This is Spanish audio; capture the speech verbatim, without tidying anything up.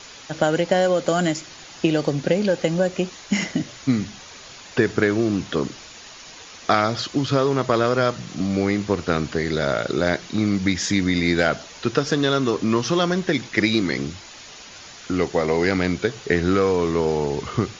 la fábrica de botones, y lo compré y lo tengo aquí. Te pregunto, has usado una palabra muy importante, la, la invisibilidad. Tú estás señalando no solamente el crimen, lo cual obviamente es lo, lo,